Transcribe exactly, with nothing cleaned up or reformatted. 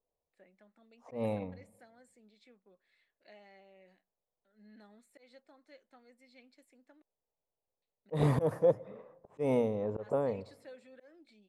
Então também tem essa Sim. pressão, assim, de tipo, é, não seja tão, tão exigente assim também. Sim, exatamente. Aceite o seu Jurandir.